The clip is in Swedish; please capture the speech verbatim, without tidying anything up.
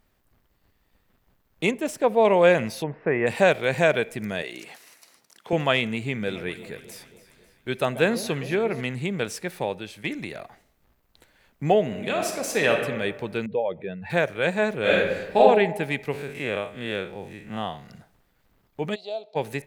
Inte ska var och en som säger Herre, Herre till mig komma in i himmelriket, utan den som gör min himmelske faders vilja. Många ska säga till mig på den dagen, Herre, Herre, har inte vi profeterat med ditt namn? Och med hjälp av ditt